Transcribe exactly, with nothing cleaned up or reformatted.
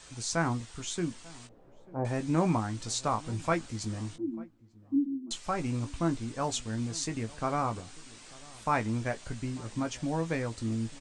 the sound of pursuit. I had no mind to stop and fight these men. I was fighting aplenty elsewhere in the city of Carrara, fighting that could be of much more avail to me